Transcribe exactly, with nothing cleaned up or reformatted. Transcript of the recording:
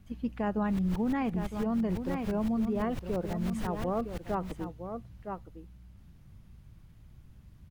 clasificado a ninguna edición del Trofeo Mundial que organiza World Rugby.